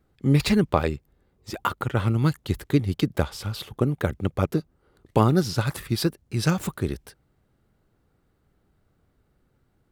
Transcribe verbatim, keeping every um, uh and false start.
مےٚ چھنہٕ پَے ز اکھ رہنما کتھ کٔنۍ ہیٚکہ دہَ ساس لوٗکن کڑنہٕ پتہٕ پانس زٕ ہتھ فی صد اضافہٕ کٔرتھ